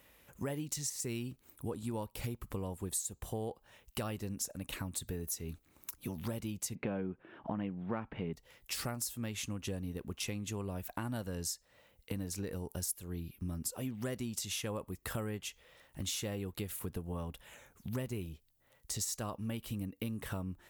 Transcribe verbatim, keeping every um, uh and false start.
ready to see what you are capable of with support, guidance, and accountability. You're ready to go on a rapid, transformational journey that will change your life and others in as little as three months. Are you ready to show up with courage and share your gift with the world? Ready to start making an income